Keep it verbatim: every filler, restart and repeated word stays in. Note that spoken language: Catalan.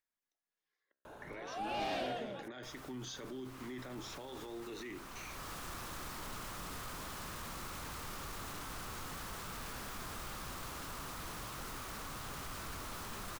Res no que n'hagi concebut ni tan sols el desig.